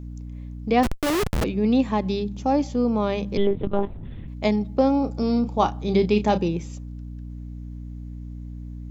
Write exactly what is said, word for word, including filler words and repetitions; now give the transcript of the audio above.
Their followers were Yuni Hadi, Choy Su Moi Elizabeth, and Png Eng Huat in the database.